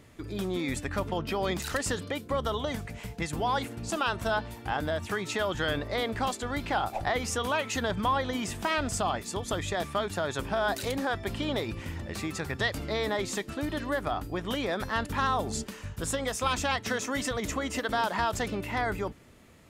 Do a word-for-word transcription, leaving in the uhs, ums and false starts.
E! News, the couple joined Chris's big brother Luke, his wife Samantha, and their three children in Costa Rica. A selection of Miley's fan sites also shared photos of her in her bikini as she took a dip in a secluded river with Liam and pals. The singer slash actress recently tweeted about how taking care of your